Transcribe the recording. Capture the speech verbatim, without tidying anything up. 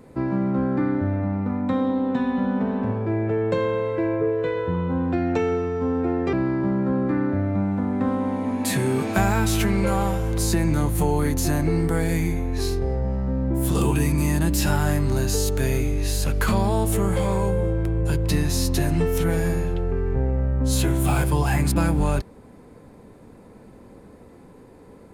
Two astronauts in the void's embrace, floating in a timeless space. A call for hope, a distant thread. Survival hangs by what